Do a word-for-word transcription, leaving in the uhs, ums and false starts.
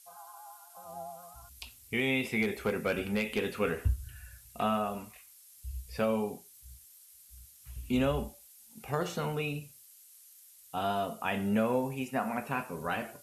He needs to get a Twitter, buddy. Nick, get a Twitter. Um, so, you know, personally, uh, I know he's not my type of rapper.